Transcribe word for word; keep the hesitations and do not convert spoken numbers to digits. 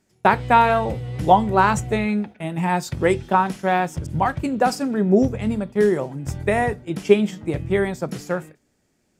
Tactile, long-lasting, and has great contrast. Marking doesn't remove any material. Instead, it changes the appearance of the surface.